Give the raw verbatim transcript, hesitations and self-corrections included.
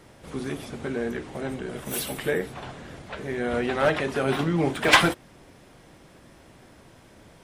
Posé, qui s'appelle les problèmes de la Fondation Clay. Et il euh, y en a un qui a été résolu, ou en tout cas